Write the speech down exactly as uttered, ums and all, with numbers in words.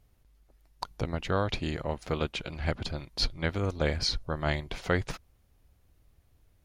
The majority of village inhabitants nevertheless remained faithful